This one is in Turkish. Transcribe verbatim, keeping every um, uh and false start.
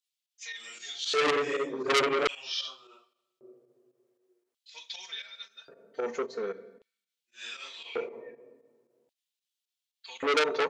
Sevdiğin, üzerinden hoşlandığın. Thor ya herhalde. Thor çok severim. Neden Thor? Thor. Neden Thor?